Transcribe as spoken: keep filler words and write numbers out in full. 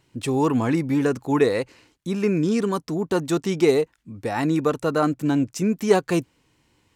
ಜೋರ್ ಮಳಿ ಬೀಳದ್ ಕೂಡೆ ಇಲ್ಲಿನ್ ನೀರ್ ಮತ್ ಊಟದ್ ಜೊತಿಗೆ ಬ್ಯಾನಿ ಬರ್ತದ ಅಂತ್ ನಂಗ್ ಚಿಂತಿ ಆಕ್ಕೈತಿ.